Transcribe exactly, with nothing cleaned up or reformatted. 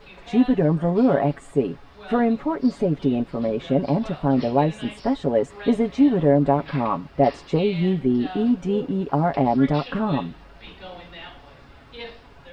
Juvederm Volure X C. For important safety information and to find a licensed specialist, visit Juvederm dot com. That's J U V E D E R M dot com.